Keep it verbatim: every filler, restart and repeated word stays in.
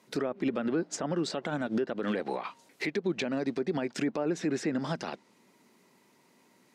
තුරා පිළිබඳව සමරු සටහනක්ද තබනු ලැබුවා. හිටපු ජනාධිපති මෛත්‍රීපාල සිරිසේන මහතාත්